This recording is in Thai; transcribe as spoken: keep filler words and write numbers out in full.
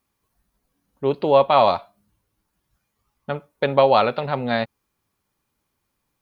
รู้ตัวเปล่าอ่ะนั่นเป็นเบาหวานแล้วต้องทำไง